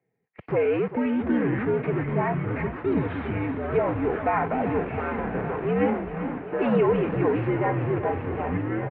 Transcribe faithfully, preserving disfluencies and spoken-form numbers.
回归就是说这个家庭是必须要有爸爸有妈妈的，因为并有也有一些家庭是单亲家庭。